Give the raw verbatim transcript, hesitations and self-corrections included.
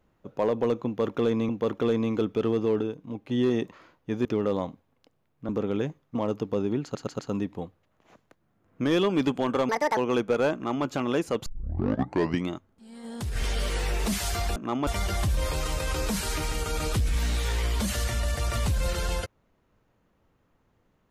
பளபளக்கும் பற்களை நீ பற்களை நீங்கள் பெறுவதோடு முக்கிய எதிர்த்து விடலாம். நண்பர்களே, அடுத்த பதிவில் சந்திப்போம். மேலும் இது போன்ற தகவல்களை பெற நம்ம சேனலை சப்ஸ்கிரைப் நம்ம